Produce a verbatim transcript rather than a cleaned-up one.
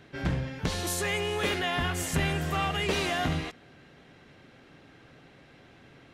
Sing we now, sing for the year.